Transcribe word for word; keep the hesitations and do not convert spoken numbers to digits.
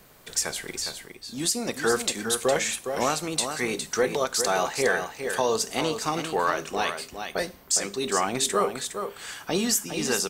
Accessories. Accessories. Using the curved Using tubes the curve brush, brush allows me to allows create dreadlock-style hair that follows any contour I'd like by simply drawing a stroke. I use these as a